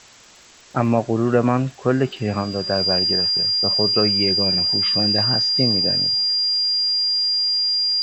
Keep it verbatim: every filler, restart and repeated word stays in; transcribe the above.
اما غرورمان کل کیهان را در بر گرفته و خود را یگانه هوشمند هستی می‌دانیم.